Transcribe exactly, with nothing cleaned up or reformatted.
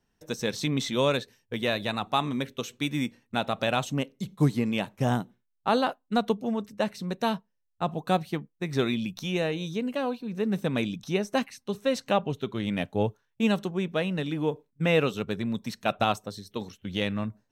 τέσσερις και μισή ώρες για, για να πάμε μέχρι το σπίτι να τα περάσουμε οικογενειακά. Αλλά να το πούμε ότι εντάξει, μετά από κάποια, δεν ξέρω, ηλικία ή γενικά, όχι, δεν είναι θέμα ηλικίας. Εντάξει, το θες κάπως το οικογενειακό. Είναι αυτό που είπα, είναι λίγο μέρος, ρε παιδί μου, της κατάστασης των Χριστουγέννων.